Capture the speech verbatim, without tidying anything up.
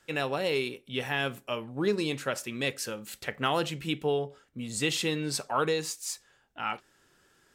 In L A, you have a really interesting mix of technology people, musicians, artists. Uh,